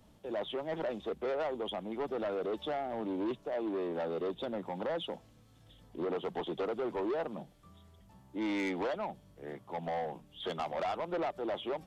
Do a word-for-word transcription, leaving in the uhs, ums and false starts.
La acción Efraín Cepeda y los amigos de la derecha uribista y de la derecha en el Congreso y de los opositores del gobierno. Y bueno, eh, como se enamoraron de la apelación,